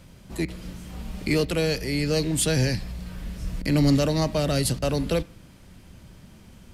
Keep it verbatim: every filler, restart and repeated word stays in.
y otro y dos en un C G. Y nos mandaron a parar y sacaron tres